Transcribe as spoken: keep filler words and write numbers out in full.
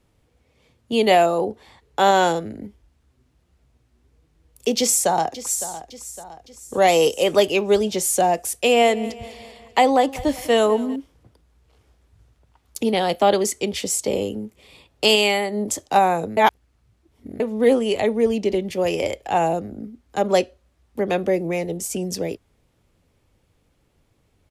You know, um, it just sucks. Just sucks. Just sucks. Just sucks. Right. It like, it really just sucks. And I like the film. You know, I thought it was interesting. And um, I really, I really did enjoy it. Um, I'm like remembering random scenes right